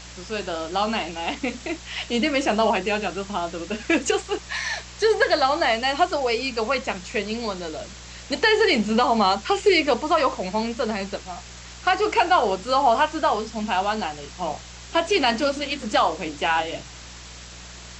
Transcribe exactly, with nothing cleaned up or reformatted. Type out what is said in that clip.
十岁的老奶奶，你一定没想到我还一定要讲这她，对不对？就是就是这个老奶奶，她是唯一一个会讲全英文的人。你但是你知道吗？她是一个不知道有恐慌症还是怎么，她就看到我之后，她知道我是从台湾来了以后，她竟然就是一直叫我回家耶。